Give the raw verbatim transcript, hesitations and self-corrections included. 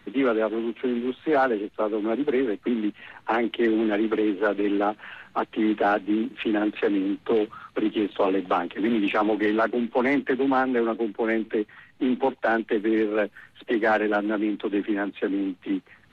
della produzione industriale c'è stata una ripresa e quindi anche una ripresa della attività di finanziamento richiesto alle banche. Quindi diciamo che la componente domanda è una componente importante per spiegare l'andamento dei finanziamenti